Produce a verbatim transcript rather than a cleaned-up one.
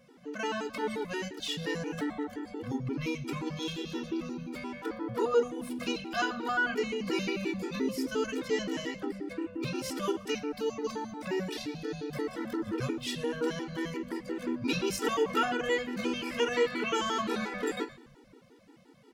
Bratru večer, bubny duní, borůvky a maliny, místo rtěnek, místo titulů peří, do čelenek, místo barevných reklam.